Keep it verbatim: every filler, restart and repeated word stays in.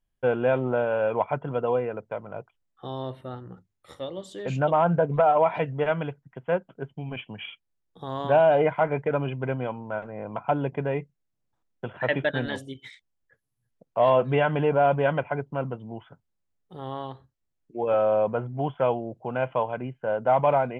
اللي هي ال- الواحات البدويه اللي بتعمل اكل. اه فاهمك، خلاص انما قشطة. عندك بقى واحد بيعمل افتكاسات اسمه مشمش. اه ده ايه حاجه كده مش بريميوم، يعني محل كده ايه في بحب الخفيف انا الناس منه. دي. اه بيعمل ايه بقى؟ بيعمل حاجه اسمها البسبوسه، اه وبسبوسه وكنافه وهريسه. ده عباره عن